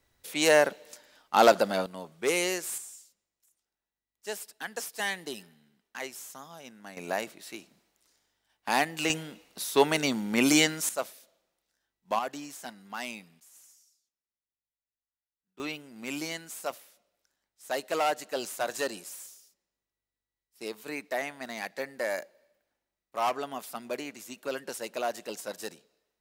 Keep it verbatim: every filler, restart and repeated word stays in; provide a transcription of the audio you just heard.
Fear, all of them have no base. Just understanding. I saw in my life, you see, handling so many millions of bodies and minds, doing millions of psychological surgeries. So every time when I attend a problem of somebody, it is equivalent to psychological surgery.